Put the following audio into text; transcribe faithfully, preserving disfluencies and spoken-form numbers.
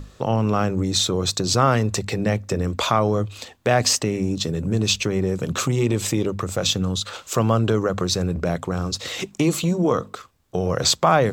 online resource designed to connect and empower backstage and administrative and creative theater professionals from underrepresented backgrounds. If you work or aspire